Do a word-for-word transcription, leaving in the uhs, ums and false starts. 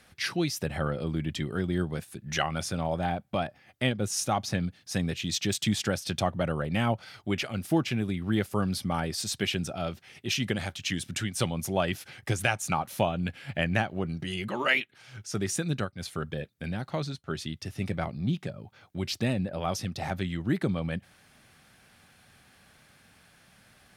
choice that Hera alluded to earlier with Jonas and all that. But Annabeth stops him, saying that she's just too stressed to talk about it right now, which unfortunately reaffirms my suspicions of, is she going to have to choose between someone's life? Because that's not fun, and that wouldn't be great. So they sit in the darkness for a bit, and that causes Percy to think about Nico, which then allows him to have a eureka moment